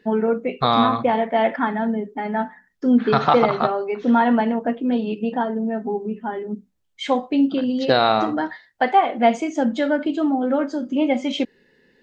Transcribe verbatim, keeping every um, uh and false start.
Mall road पे इतना हाँ। प्यारा प्यारा खाना मिलता है ना, तुम देखते रह जाओगे, तुम्हारा मन होगा कि मैं ये भी खा लूं, मैं वो भी खा लूं। शॉपिंग के लिए अच्छा। तुम, पता है वैसे सब जगह की जो मॉल रोड्स होती है, जैसे